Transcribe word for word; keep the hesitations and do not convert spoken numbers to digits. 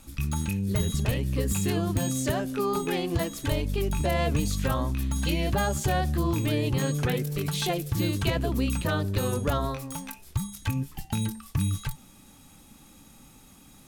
Let's make a silver circle ring, let's make it very strong. Give our circle ring a great big shake, together we can't go wrong.